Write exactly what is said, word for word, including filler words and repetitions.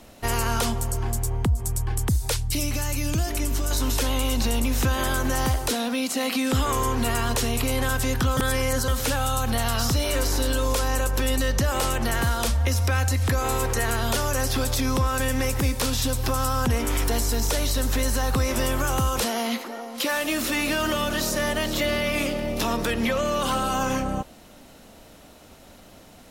Now, he got you looking for some strange and you found that. Let me take you home now. Taking off your clothes, my hands on the floor now. See your silhouette up in the door now. It's about to go down. Know that's what you wanna, make me push up on it. That sensation feels like we've been rolling. Can you feel all this energy pumping your heart?